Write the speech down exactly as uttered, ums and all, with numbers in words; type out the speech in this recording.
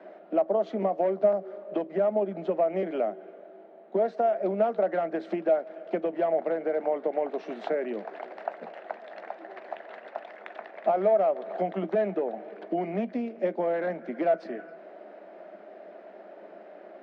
La prossima volta dobbiamo ringiovanirla. Questa è un'altra grande sfida che dobbiamo prendere molto molto sul serio. Allora, concludendo, uniti e coerenti. Grazie.